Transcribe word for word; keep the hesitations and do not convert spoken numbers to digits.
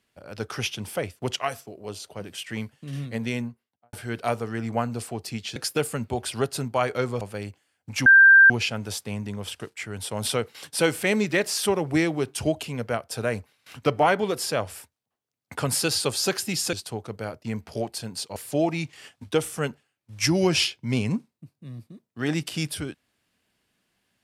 uh, the Christian faith, which I thought was quite extreme. Mm-hmm. And then I've heard other really wonderful teachers, six different books written by over of a Jewish understanding of Scripture and so on. So, so family, that's sort of where we're talking about today. The Bible itself consists of sixty-six. Talk about the importance of forty different Jewish men, mm-hmm. really key to it.